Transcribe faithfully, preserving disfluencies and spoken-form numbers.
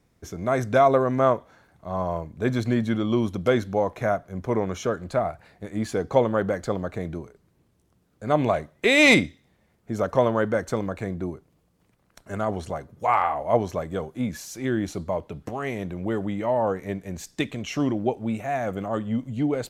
It's a nice dollar amount. Um, they just need you to lose the baseball cap and put on a shirt and tie. And he said, call him right back, tell him I can't do it. And I'm like, E! He's like, call him right back, tell him I can't do it. And I was like, wow. I was like, yo, he's serious about the brand and where we are and, and sticking true to what we have and our U- U.S.